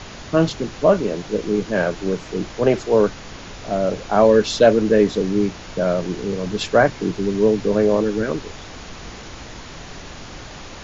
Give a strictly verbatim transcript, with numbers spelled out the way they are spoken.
constant plug-ins that we have with the twenty-four uh, hours, seven days a week, um, you know, distractions of the world going on around us.